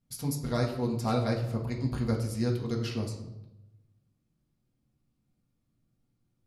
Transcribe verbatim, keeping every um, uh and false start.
Bistumsbereich wurden zahlreiche Fabriken privatisiert oder geschlossen.